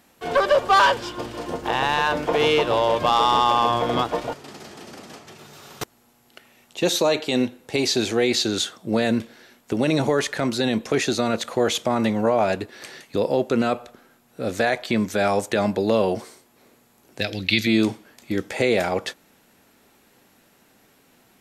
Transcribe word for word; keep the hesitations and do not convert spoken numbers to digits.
To the bunch! And Beetlebum. Just like in Pace's races, when the winning horse comes in and pushes on its corresponding rod, you'll open up a vacuum valve down below that will give you your payout.